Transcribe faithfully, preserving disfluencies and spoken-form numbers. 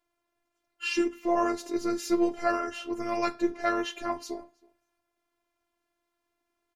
Chute Forest is a civil parish with an elected parish council.